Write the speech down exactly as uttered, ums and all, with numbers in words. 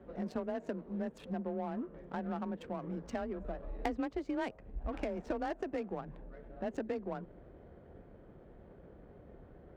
And so that's a, that's number one. I don't know how much you want me to tell you, but... As much as you like. Okay, so that's a big one. That's a big one.